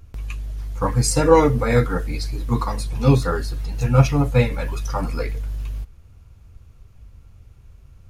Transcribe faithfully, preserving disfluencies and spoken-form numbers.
From his several biographies, his book on Spinoza received international fame and was translated.